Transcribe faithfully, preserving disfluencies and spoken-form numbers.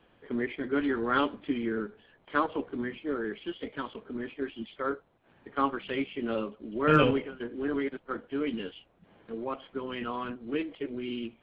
commissioner, go to your round to your council commissioner or your assistant council commissioners and start the conversation of where are we going to, when are we going to start doing this, and what's going on, when can we